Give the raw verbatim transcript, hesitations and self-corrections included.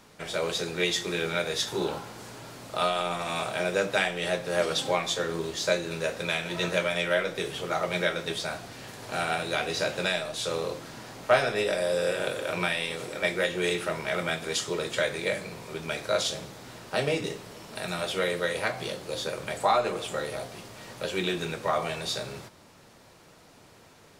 I was in grade school in another school, uh, and at that time we had to have a sponsor who studied in the Ateneo. We didn't have any relatives. Wala kaming relatives na uh, galing sa Ateneo. So finally, uh, my, when I graduated from elementary school, I tried again with my cousin. I made it, and I was very, very happy because uh, my father was very happy because we lived in the province, and